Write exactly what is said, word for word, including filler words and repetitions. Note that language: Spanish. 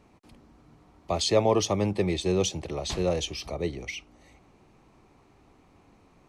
pasé amorosamente mis dedos entre la seda de sus cabellos.